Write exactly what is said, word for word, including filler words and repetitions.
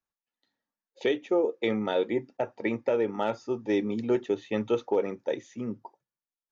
Fecho en Madrid a treinta de marzo de mil ochocientos cuarenta y cinco.